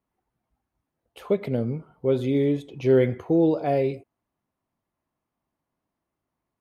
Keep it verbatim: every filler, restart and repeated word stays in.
Twickenham was used during Pool A.